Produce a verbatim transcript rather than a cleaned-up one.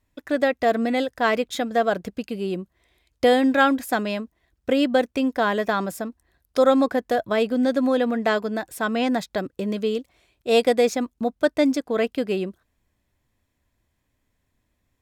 വൽകൃത terminal കാര്യക്ഷമത വർദ്ധിപ്പിക്കുകയും turnaround സമയം, പ്രീ ബർത്തിങ് കാലതാമസം, തുറമുഖത്ത് വൈകുന്നതുമൂലമുണ്ടാകുന്ന സമയനഷ്ടം എന്നിവയിൽ ഏകദേശം മുപ്പത്തഞ്ച് കുറയ്ക്കുകയും